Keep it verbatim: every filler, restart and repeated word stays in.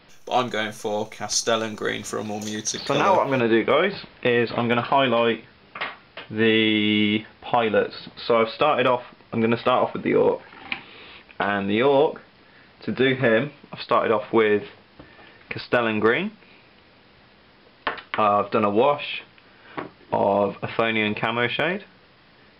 But I'm going for Castellan green for a more muted colour. So now what I'm going to do, guys, is I'm going to highlight the pilots. So I've started off, I'm going to start off with the Orc. And the Orc, to do him, I've started off with Castellan green. Uh, I've done a wash of Athonian camo shade.